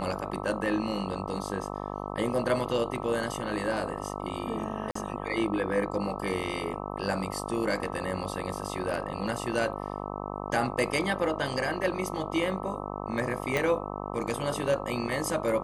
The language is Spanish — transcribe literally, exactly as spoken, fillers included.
la capital del mundo. Entonces, ahí encontramos todo tipo de nacionalidades y es increíble ver como que la mixtura que tenemos en esa ciudad, en una ciudad tan pequeña pero tan grande al mismo tiempo. Me refiero porque es una ciudad inmensa, pero